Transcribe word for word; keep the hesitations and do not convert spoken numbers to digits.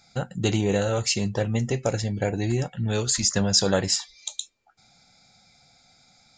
deliberada o accidentalmente para sembrar de vida nuevos sistemas solares.